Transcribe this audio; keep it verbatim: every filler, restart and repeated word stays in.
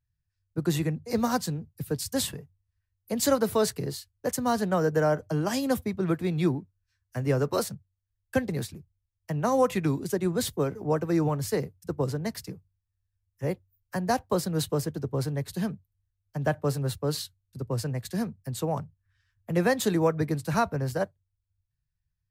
Because you can imagine if it's this way. Instead of the first case, let's imagine now that there are a line of people between you and the other person continuously. And now what you do is that you whisper whatever you want to say to the person next to you, right? And that person whispers it to the person next to him. And that person whispers to the person next to him, and so on. And eventually what begins to happen is that